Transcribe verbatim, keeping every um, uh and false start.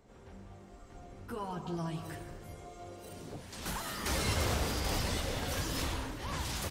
Godlike.